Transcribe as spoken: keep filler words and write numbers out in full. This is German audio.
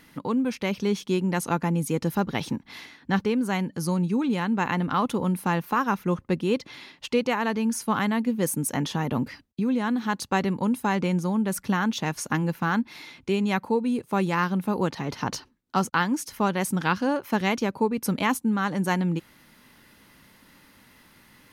Unbestechlich gegen das organisierte Verbrechen. Nachdem sein Sohn Julian bei einem Autounfall Fahrerflucht begeht, steht er allerdings vor einer Gewissensentscheidung. Julian hat bei dem Unfall den Sohn des Clanchefs angefahren, den Jacobi vor Jahren verurteilt hat. Aus Angst vor dessen Rache verrät Jacobi zum ersten Mal in seinem Leben